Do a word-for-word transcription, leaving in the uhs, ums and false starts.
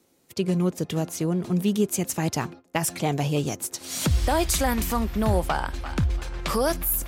Notsituation. Und wie geht's jetzt weiter? Das klären wir hier jetzt. Deutschlandfunk Nova. Kurz